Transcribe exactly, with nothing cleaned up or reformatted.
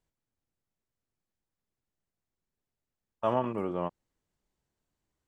Tamamdır o zaman.